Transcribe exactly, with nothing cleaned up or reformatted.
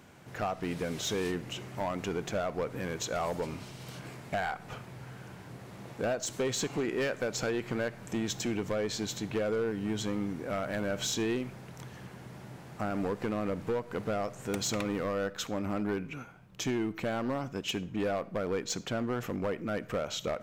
copied and saved onto the tablet in its album app. That's basically it. That's how you connect these two devices together using uh, N F C. I'm working on a book about the Sony R X one hundred two camera that should be out by late September from white knight press dot com.